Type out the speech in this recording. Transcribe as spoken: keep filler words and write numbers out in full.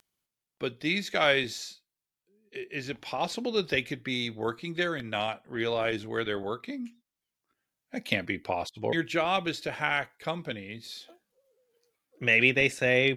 But these guys, is it possible that they could be working there and not realize where they're working? That can't be possible. Your job is to hack companies. Maybe they say